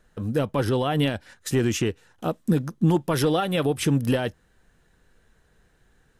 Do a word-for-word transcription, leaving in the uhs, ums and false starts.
Да, пожелания к следующей. Ну, пожелания, в общем, для